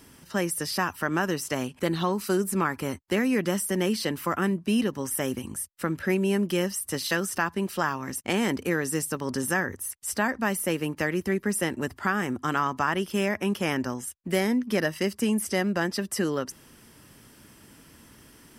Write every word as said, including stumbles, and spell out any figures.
place to shop for Mother's Day than Whole Foods Market. They're your destination for unbeatable savings, from premium gifts to show-stopping flowers and irresistible desserts. Start by saving thirty-three percent with Prime on all body care and candles. Then get a fifteen-stem bunch of tulips